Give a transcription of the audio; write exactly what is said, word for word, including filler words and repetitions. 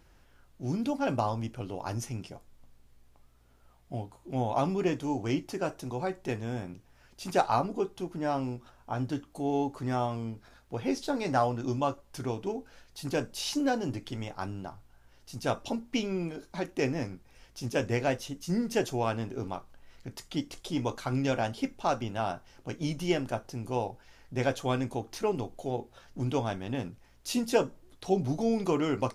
운동할 마음이 별로 안 생겨. 어, 어, 아무래도 웨이트 같은 거 할 때는 진짜 아무것도 그냥 안 듣고 그냥 뭐 헬스장에 나오는 음악 들어도 진짜 신나는 느낌이 안 나. 진짜 펌핑 할 때는 진짜 내가 지- 진짜 좋아하는 음악, 특히 특히 뭐 강렬한 힙합이나 뭐 이디엠 같은 거 내가 좋아하는 곡 틀어놓고 운동하면은 진짜 더 무거운 거를 막